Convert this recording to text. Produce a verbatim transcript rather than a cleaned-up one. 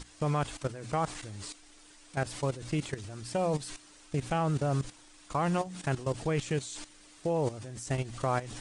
so much for their doctrines. As for the teachers themselves, he found them carnal and loquacious, full of insane pride,